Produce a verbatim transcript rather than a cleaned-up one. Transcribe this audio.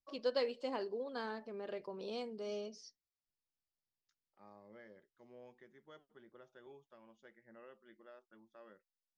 poquito te vistes alguna que me recomiendes. A ver, ¿cómo qué tipo de películas te gustan? O no sé, ¿qué género de películas te gusta ver?